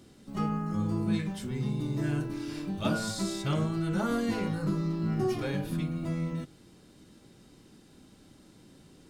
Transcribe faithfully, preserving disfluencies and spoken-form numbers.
A roving tree and us on an island bare feet.